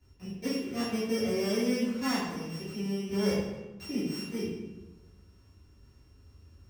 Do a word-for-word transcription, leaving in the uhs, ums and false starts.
It's not a good, it's not a good, it's